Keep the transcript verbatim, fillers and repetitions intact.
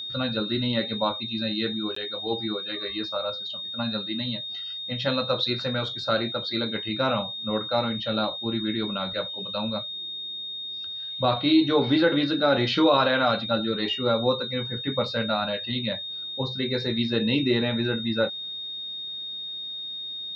इतना जल्दी नहीं है कि बाकी चीज़ें ये भी हो जाएगा वो भी हो जाएगा, ये सारा सिस्टम इतना जल्दी नहीं है। इंशाल्लाह तफसील से मैं उसकी सारी तफसील इकट्ठी कर रहा हूँ, नोट कर रहा हूँ, इंशाल्लाह पूरी वीडियो बना के आपको बताऊँगा। बाकी जो विजिट वीज़ा का रेशियो आ रहा है ना, आजकल जो रेशियो है वो तकरीबन फिफ्टी परसेंट आ रहा है, ठीक है। उस तरीके से वीज़े नहीं दे रहे हैं विजिट वीज़ा